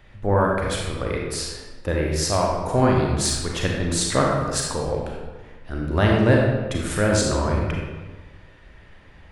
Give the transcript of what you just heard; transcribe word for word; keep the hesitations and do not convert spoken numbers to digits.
Borchus relates that he saw coins which had been struck with this gold, and Lenglet du Fresnoy